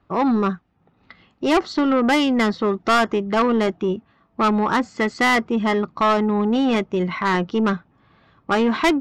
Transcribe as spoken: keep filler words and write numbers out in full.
أمة يفصل بين سلطات الدولة ومؤسساتها القانونية الحاكمة، ويحب